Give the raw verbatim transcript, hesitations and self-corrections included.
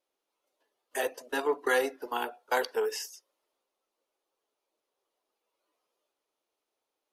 Add Devil Brayed to my party list.